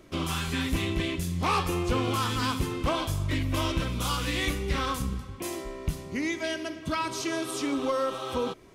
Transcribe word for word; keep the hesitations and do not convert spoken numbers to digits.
Joanna, hit me up, Joanna, up before the money comes. Even the crotches you work for.